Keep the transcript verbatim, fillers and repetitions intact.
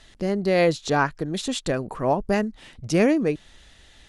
Then there's Jack and Mister Stonecrop and Jerry Mc...